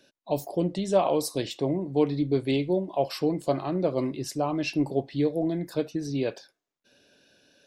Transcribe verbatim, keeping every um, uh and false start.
Aufgrund dieser Ausrichtung wurde die Bewegung auch schon von anderen islamischen Gruppierungen kritisiert.